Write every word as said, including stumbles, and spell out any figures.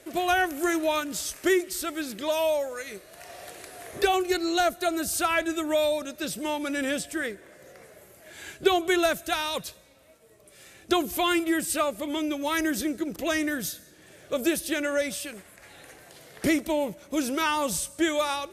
Everyone speaks of his glory. Don't get left on the side of the road at this moment in history. Don't be left out. Don't find yourself among the whiners and complainers of this generation. People whose mouths spew out